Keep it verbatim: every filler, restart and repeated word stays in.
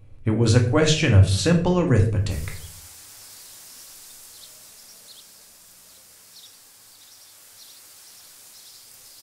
It was a question of simple arithmetic.